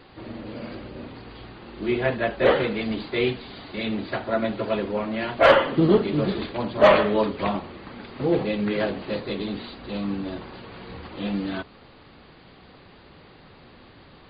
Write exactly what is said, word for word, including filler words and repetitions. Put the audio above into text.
We had that tested in the States, in Sacramento, California. Mm-hmm. It was sponsored by the World Bank. Oh. Then we had tested in in, uh, in uh,